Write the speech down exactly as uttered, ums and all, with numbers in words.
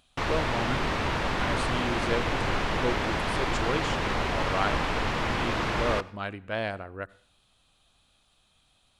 Well, Mona, I see you was able to cope with the situation all right. You need the bug mighty bad, I reckon.